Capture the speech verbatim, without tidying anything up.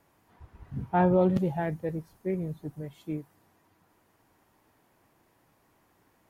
I've already had that experience with my sheep.